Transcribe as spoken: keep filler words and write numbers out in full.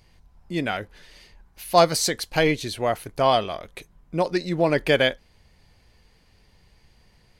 you know, five or six pages worth of dialogue. Not that you want to get it